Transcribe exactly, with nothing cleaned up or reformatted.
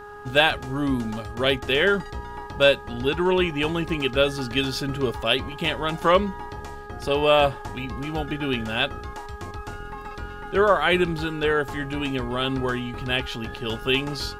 that room right there, but literally the only thing it does is get us into a fight we can't run from. So uh, we, we won't be doing that. There are items in there if you're doing a run where you can actually kill things.